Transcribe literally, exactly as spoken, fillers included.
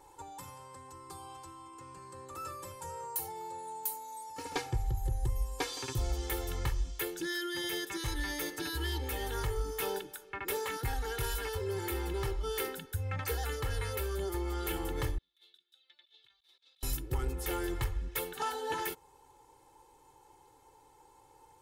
One time.